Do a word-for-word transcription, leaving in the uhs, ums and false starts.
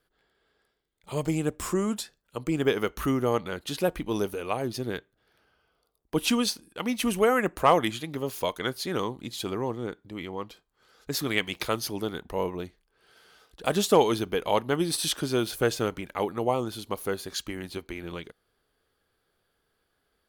Am I being a prude? I'm being a bit of a prude, aren't I? Just let people live their lives, innit? But she was, I mean, she was wearing it proudly. She didn't give a fuck. And it's, you know, each to their own, innit? Do what you want. This is going to get me cancelled, innit? Probably. I just thought it was a bit odd. Maybe it's just because it was the first time I've been out in a while. And this was my first experience of being in, like,